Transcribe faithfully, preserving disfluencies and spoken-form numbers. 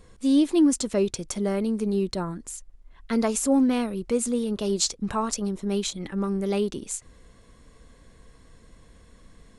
The evening was devoted to learning the new dance, and I saw Mary busily engaged imparting information among the ladies.